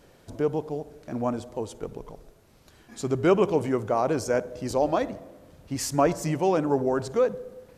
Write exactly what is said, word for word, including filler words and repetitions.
is biblical and one is post-biblical. So the biblical view of God is that he's almighty. He smites evil and rewards good.